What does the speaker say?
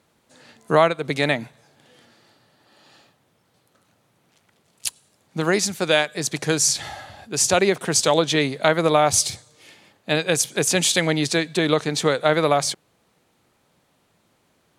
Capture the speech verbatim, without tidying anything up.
right at the beginning. The reason for that is because the study of Christology over the last, and it's, it's interesting when you do, do look into it, over the last